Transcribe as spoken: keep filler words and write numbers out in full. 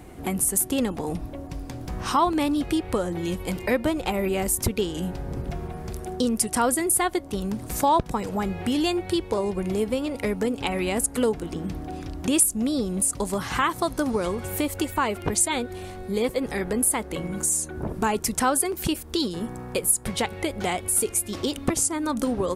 and sustainable. How many people live in urban areas today? In two thousand seventeen, four point one billion people were living in urban areas globally. This means over half of the world, fifty-five percent, live in urban settings. By two thousand fifty, it's projected that sixty-eight percent of the world